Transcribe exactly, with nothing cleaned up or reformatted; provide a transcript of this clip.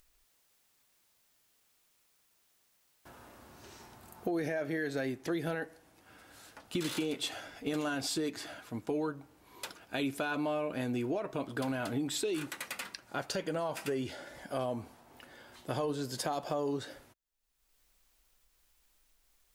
What we have here is a three hundred cubic inch inline six from Ford eighty-five model, and the water pump has gone out. And you can see I've taken off the um, the hoses, the top hose,